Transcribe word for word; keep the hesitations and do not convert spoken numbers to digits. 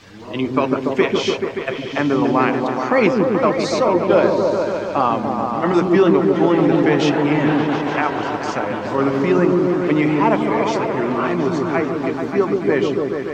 and you felt a fish at the end of the line. It's crazy. It felt so good. Um, remember the feeling of pulling the fish in? That was exciting. Or the feeling when you had a fish, like your line was tight, you could feel the fish.